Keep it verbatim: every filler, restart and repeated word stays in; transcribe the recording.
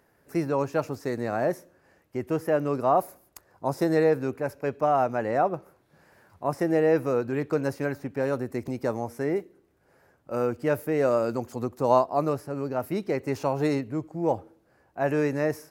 Directrice de recherche au C N R S, qui est océanographe, ancienne élève de classe prépa à Malherbe, ancienne élève de l'École nationale supérieure des techniques avancées, euh, qui a fait euh, donc son doctorat en océanographie, qui a été chargée de cours à l'E N S